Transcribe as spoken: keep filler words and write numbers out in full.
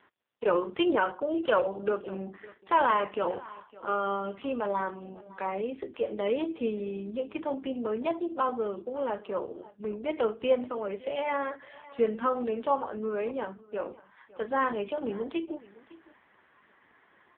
Kiểu thích nhở, cũng kiểu được, chắc là kiểu ờ, khi mà làm cái sự kiện đấy thì những cái thông tin mới nhất ý, bao giờ cũng là kiểu mình biết đầu tiên, xong rồi sẽ truyền thông đến cho mọi người ấy nhở. Kiểu thật ra ngày trước mình cũng thích